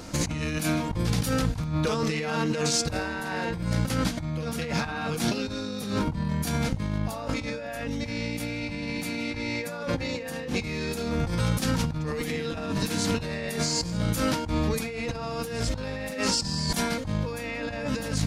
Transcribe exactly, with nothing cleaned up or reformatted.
You, don't they understand? Don't they have a clue of you and me, of me and you? For we love this place, we know this place.